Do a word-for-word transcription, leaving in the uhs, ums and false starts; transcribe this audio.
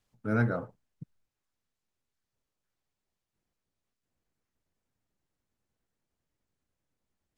Bem legal.